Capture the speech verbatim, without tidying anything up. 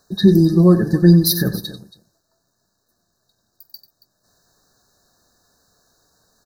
to the Lord of the Rings trilogy.